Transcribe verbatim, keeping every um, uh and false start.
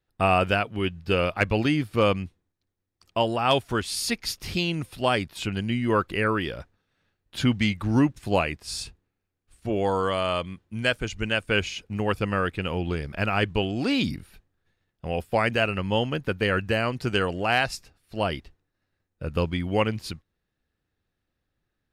uh, that would, uh, I believe, um, allow for sixteen flights from the New York area to be group flights for um, Nefesh B'Nefesh North American Olim. And I believe, and we'll find out in a moment, that they are down to their last flight. That there'll be one in September.